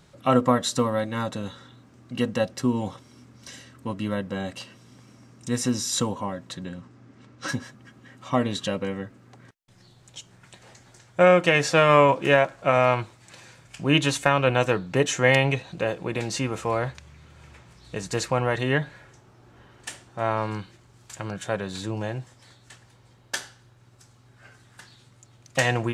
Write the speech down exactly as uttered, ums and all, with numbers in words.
auto parts store right now to get that tool. We'll be right back. This is so hard to do. Hardest job ever. Okay, so yeah, um, we just found another bitch ring that we didn't see before. It's this one right here. Um, I'm gonna try to zoom in. And we